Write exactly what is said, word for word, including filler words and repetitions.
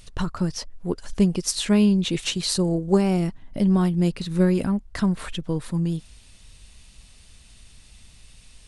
Puckett would think it strange if she saw where it might make it very uncomfortable for me.